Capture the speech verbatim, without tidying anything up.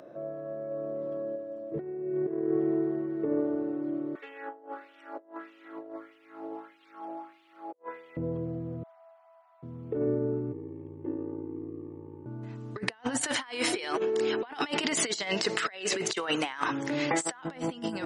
Regardless of how you feel, why not make a decision to praise with joy now? Start by thinking of